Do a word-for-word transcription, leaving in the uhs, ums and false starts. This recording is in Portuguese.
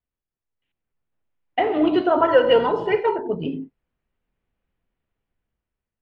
É muito trabalhoso. Eu não sei fazer pudim.